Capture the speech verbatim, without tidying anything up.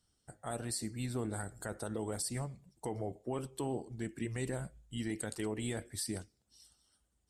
Ha recibido la catalogación como puerto de primera y de categoría especial.